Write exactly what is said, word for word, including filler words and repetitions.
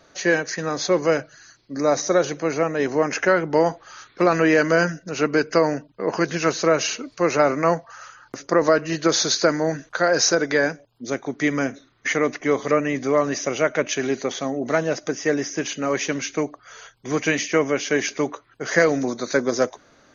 finansowe dla Straży Pożarnej w Łączkach, bo planujemy, żeby tą Ochotniczą Straż Pożarną wprowadzić do systemu K S R G. Zakupimy środki ochrony indywidualnej strażaka, czyli to są ubrania specjalistyczne, osiem sztuk, dwuczęściowe, sześć sztuk, hełmów do tego zakupimy.